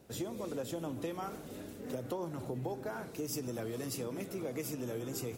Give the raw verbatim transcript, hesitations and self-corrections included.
Con relación a un tema que a todos nos convoca, que es el de la violencia doméstica, que es el de la violencia de